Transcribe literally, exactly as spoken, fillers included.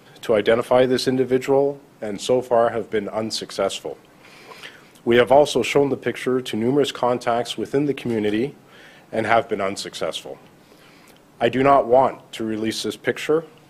to identify this individual and so far have been unsuccessful. We have also shown the picture to numerous contacts within the community and have been unsuccessful. I do not want to release this picture